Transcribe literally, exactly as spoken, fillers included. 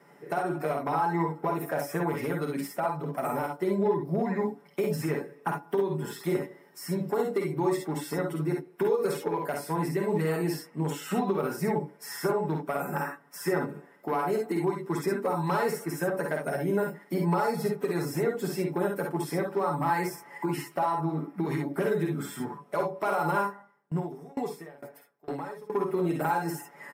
Secretário do Trabalho, Qualificação e Renda do Estado do Paraná tem orgulho em dizer a todos que cinquenta e dois por cento de todas as colocações de mulheres no sul do Brasil são do Paraná, sendo quarenta e oito por cento a mais que Santa Catarina e mais de trezentos e cinquenta por cento a mais que o estado do Rio Grande do Sul. É o Paraná no rumo certo, com mais oportunidades